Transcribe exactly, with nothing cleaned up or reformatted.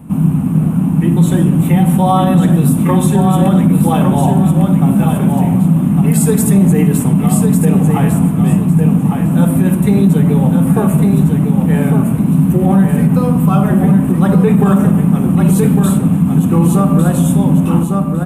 People say you can't fly like this Pro Series one, you can fly at all. E sixteens, they just don't go. They don't price them for me. F fifteens, they go up perfect. And four hundred feet though, five hundred feet, like a big worker. Like a big worker. It just goes up, nice and slow. It goes up, right?